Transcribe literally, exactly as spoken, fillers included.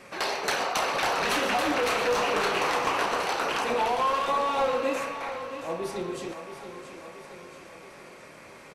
This is how you sing all this. Obviously, we should.